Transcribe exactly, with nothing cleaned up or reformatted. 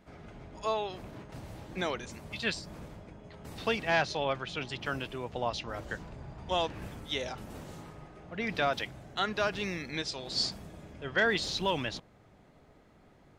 Oh, no, it isn't. He's just a complete asshole ever since he turned into a Velociraptor. Well, yeah. What are you dodging? I'm dodging missiles. They're very slow missiles.